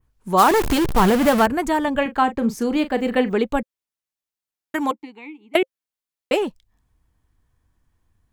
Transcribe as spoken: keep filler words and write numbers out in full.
வானத்தில் பலவித வர்ணஜாலங்கள் காட்டும் சூரிய கதிர்கள் வெளிப்பட்ட மொட்டுகள் இதழ்